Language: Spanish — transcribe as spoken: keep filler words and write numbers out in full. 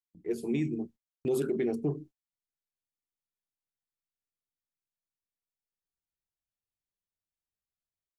eso mismo. No sé qué opinas tú.